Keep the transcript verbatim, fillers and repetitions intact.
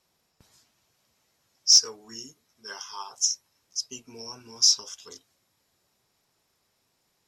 So we, their hearts, speak more and more softly.